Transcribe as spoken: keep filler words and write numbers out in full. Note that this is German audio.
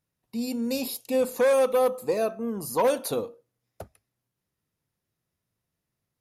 die nicht gefördert werden sollte.